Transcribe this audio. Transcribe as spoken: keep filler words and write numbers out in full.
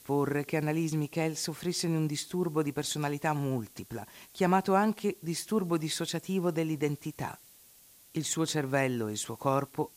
supporre che Annalise Michel soffrisse di un disturbo di personalità multipla, chiamato anche disturbo dissociativo dell'identità. Il suo cervello e il suo corpo